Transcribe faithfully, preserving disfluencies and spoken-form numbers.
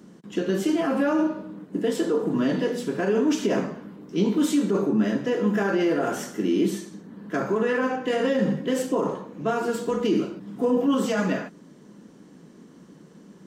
Cetățenii aveau diverse documente despre care eu nu știam. Inclusiv documente în care era scris că acolo era teren de sport, bază sportivă. Concluzia mea: